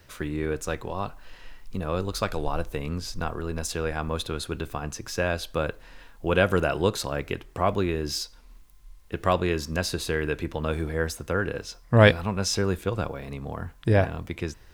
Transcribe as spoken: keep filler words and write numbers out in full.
for you, it's like, well, you know, it looks like a lot of things, not really necessarily how most of us would define success, but whatever that looks like, it probably is, it probably is necessary that people know who Harris the Third is. Right. And I don't necessarily feel that way anymore. Yeah. You know, because